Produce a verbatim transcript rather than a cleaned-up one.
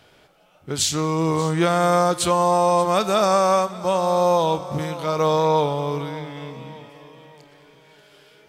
به سویت آمدم با بیقراری،